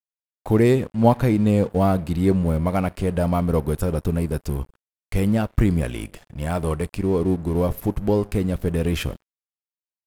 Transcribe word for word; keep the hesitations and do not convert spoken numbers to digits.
Kũrĩ mwaka-inĩ wa ngiri ĩmwe magana kenda ma mĩrongo ĩtandatũ na ithatũ, Kenya Premier League nĩ yathondekirwo rungu rwa Football Kenya Federation.